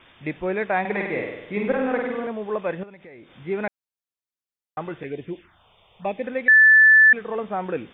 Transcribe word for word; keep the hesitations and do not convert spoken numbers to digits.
ഡിപ്പോയിലെ ടാങ്കിലേക്ക് ഇന്ധനം നിറയ്ക്കുന്നതിന് മുമ്പുള്ള പരിശോധനയ്ക്കായി ജീവനക്കാർ സാമ്പിൾ ശേഖരിച്ചു. ബക്കറ്റിലേക്ക് ലിറ്ററോളം സാമ്പിളിൽ